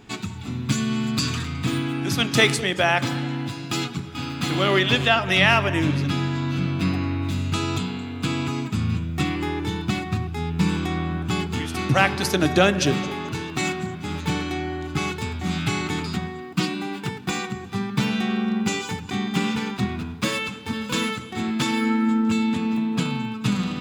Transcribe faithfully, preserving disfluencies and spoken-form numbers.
This one takes me back to where we lived out in the avenues. And we used to practice in a dungeon.